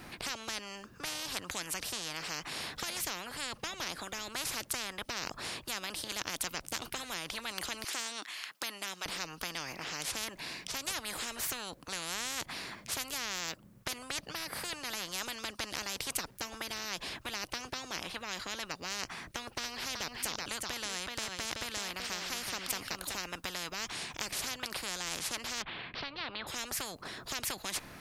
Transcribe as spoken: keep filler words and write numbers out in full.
ทำมันไม่เห็นผลสักทีนะคะข้อที่สองก็คือเป้าหมายของเราไม่ชัดเจนหรือเปล่าอย่างบางทีเราอาจจะแบบตั้งเป้าหมายที่มันค่อนข้างเป็นนามธรรมไปหน่อยนะคะเช่นฉันอยากมีความสุขหรือว่าฉันอยากเป็นมิตรมากขึ้นอะไรอย่างเงี้ยมันมันเป็นอะไรที่จับต้องไม่ได้เวลาตั้งเป้าหมายที่บอยเขาเลยบอกว่าต้องตั้งให้แบบเจาะลึกไปเลยเป๊ะๆไปเลยนะคะให้คำจำกัดความมันไปเลยว่าแอคชั่นมันคืออะไรเช่นถ้าฉันอยากมีความสุขความสุขของ